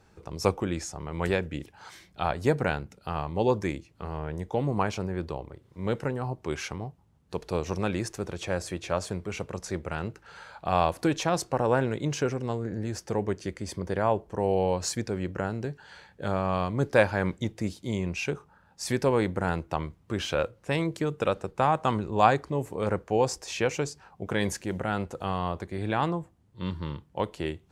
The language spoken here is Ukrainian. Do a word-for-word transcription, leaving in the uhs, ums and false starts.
там за кулісами, моя біль. А, є бренд, а, молодий, а, нікому майже невідомий. Ми про нього пишемо. Тобто журналіст витрачає свій час, він пише про цей бренд. А в той час паралельно інший журналіст робить якийсь матеріал про світові бренди. Ми тегаємо і тих, і інших. Світовий бренд там пише «thank you», тра-та-та, там лайкнув, репост, ще щось. Український бренд а, такий глянув, угу, окей.